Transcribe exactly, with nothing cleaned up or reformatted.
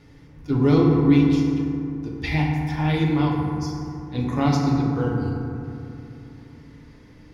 The road reached the Patkai Mountains and crossed into Burma.